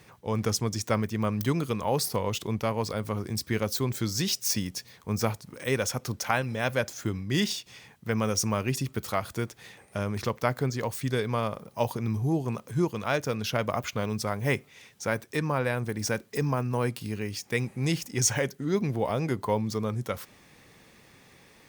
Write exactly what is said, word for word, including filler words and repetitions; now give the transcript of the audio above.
und dass man sich da mit jemandem Jüngeren austauscht und daraus einfach Inspiration für sich zieht und sagt, ey, das hat totalen Mehrwert für mich, wenn man das mal richtig betrachtet. Ähm, ich glaube, da können sich auch viele immer auch in einem höheren, höheren Alter eine Scheibe abschneiden und sagen, hey, seid immer lernwillig, seid immer neugierig, denkt nicht, ihr seid irgendwo angekommen, sondern hinterfragt.